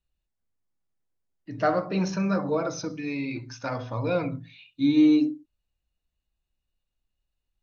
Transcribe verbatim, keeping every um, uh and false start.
Eu estava pensando agora sobre o que você estava falando, e